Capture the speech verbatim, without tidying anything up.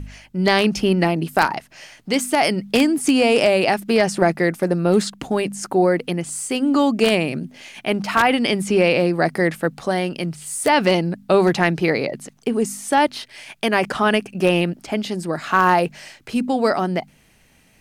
nineteen ninety-five. This set an N C double A F B S record for the most points scored in a single game and tied an N C double A record for playing in seven overtime periods. It was such an iconic game. Tensions were high. People were on the